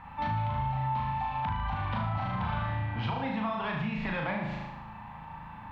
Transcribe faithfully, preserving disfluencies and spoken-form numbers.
Journée du vendredi, c'est le vingt